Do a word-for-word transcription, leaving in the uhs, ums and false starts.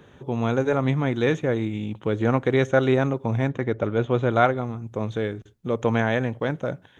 Como él es de la misma iglesia y pues yo no quería estar lidiando con gente que tal vez fuese larga, ma, entonces lo tomé a él en cuenta.